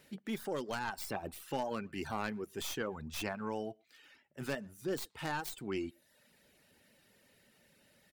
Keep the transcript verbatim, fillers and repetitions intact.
Before last, I'd fallen behind with the show in general, and then this past week,